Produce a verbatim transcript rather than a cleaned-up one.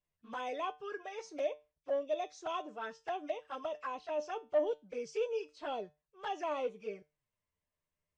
मायलापुर मेस में पोंगलक स्वाद वास्तव में हमर आशा से बहुत बेसी नीक छल। मजा आबि गेल।